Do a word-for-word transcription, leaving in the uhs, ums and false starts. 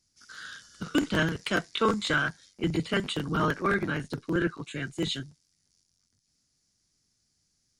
The junta kept Concha in detention while it organized a political transition.